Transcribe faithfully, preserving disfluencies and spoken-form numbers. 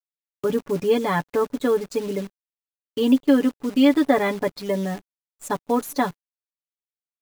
ഒരു പുതിയ ലാപ്ടോപ്പ് ചോദിച്ചെങ്കിലും എനിക്ക് ഒരു പുതിയത് തരാൻ പറ്റില്ലെന്ന് സപ്പോർട്ട് സ്റ്റാഫ്.